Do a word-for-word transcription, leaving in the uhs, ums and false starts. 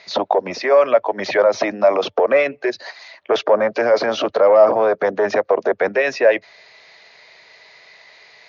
su comisión, la comisión asigna a los ponentes, los ponentes hacen su trabajo dependencia por dependencia. Hay